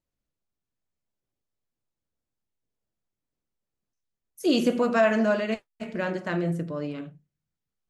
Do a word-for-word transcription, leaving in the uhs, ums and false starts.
Sí, se puede pagar en dólares, pero antes también se podía.